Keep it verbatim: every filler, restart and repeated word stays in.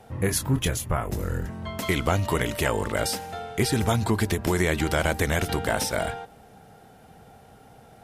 Escuchas Power. El banco en el que ahorras es el banco que te puede ayudar a tener tu casa.